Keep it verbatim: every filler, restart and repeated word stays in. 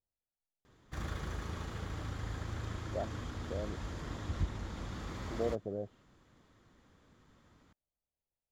صح. سؤال. دورك يا باشا.